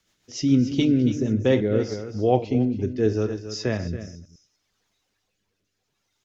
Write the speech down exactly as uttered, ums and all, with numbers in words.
seen kings and beggars walking the desert sands.